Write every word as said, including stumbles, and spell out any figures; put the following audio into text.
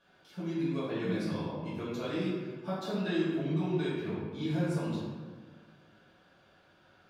혐의 등과 관련해서 이 경찰이 화천대유 공동대표 이한성 씨